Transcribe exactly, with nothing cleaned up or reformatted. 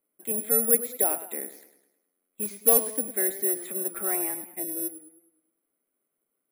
looking for witch doctors. He spoke some verses from the Quran and moved.